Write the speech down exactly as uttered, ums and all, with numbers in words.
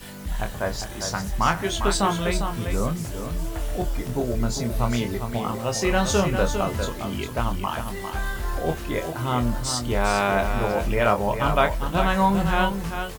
är präst i Sankt Markus församling i Lund och bor med sin familj på andra sidan sundet, alltså i Danmark. Och han ska då leda vår andakt denna gång här.